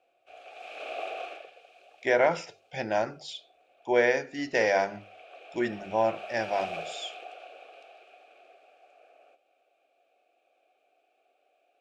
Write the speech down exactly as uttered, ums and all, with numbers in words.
Gerallt Pennant, Gwe Fyd-eang, Gwynfor Evans.